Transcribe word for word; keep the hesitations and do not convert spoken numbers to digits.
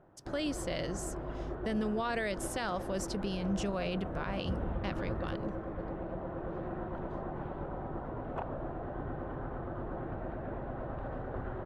places, then the water itself was to be enjoyed by everyone.